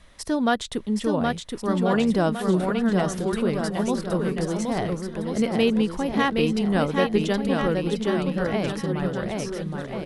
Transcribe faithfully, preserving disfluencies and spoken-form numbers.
Still much to enjoy. Still much to for a mourning dove flew from her nest of twigs almost over Billy's head, and it made me quite happy to know that the gentle bird was joining her eggs in my eggs.